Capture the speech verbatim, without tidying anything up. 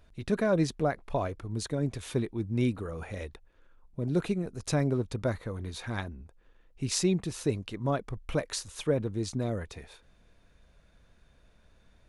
He took out his black pipe and was going to fill it with Negro head, when looking at the tangle of tobacco in his hand, he seemed to think it might perplex the thread of his narrative.